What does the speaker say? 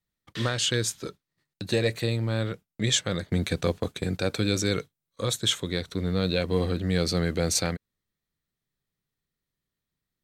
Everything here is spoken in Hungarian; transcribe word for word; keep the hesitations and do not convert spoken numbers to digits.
Másrészt a gyerekeink már ismernek minket apaként, tehát hogy azért azt is fogják tudni nagyjából, hogy mi az, amiben számít.